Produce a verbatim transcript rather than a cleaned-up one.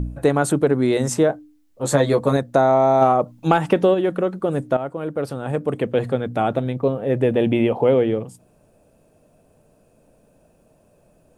tema supervivencia, o sea, yo conectaba, más que todo yo creo que conectaba con el personaje porque pues conectaba también con, eh, desde el videojuego yo.